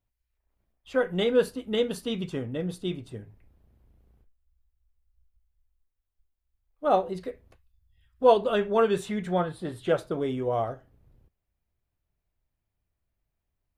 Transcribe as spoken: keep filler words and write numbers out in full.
Sure. Name a name a Stevie tune. Name a Stevie tune. Well, he's good. Well, one of his huge ones is "Just the Way You Are."